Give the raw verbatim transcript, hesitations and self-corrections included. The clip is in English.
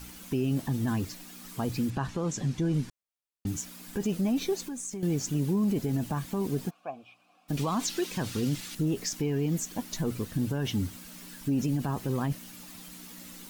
being a knight, fighting battles and doing things. But Ignatius was seriously wounded in a battle with the French, and whilst recovering he experienced a total conversion. Reading about the life